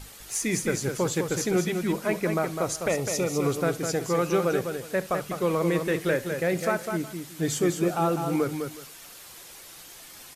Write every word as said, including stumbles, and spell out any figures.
Sì, se forse persino di più, anche Martha Spencer, nonostante sia ancora giovane, è particolarmente eclettica. Infatti nei suoi due album